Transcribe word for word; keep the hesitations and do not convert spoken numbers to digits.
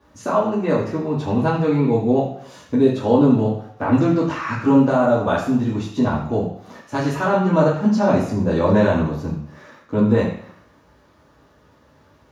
싸우는 게 어떻게 보면 정상적인 거고, 근데 저는 뭐 남들도 다 그런다라고 말씀드리고 싶진 않고, 사실 사람들마다 편차가 있습니다. 연애라는 것은. 그런데